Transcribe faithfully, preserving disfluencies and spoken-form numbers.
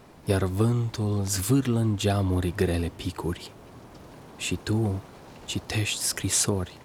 iar vântul zvârlă în geamuri grele picuri. Și tu citești scrisori